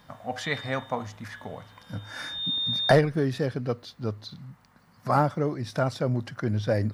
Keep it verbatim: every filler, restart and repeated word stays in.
op zich heel positief scoort. Ja. Eigenlijk wil je zeggen dat, dat Wagro in staat zou moeten kunnen zijn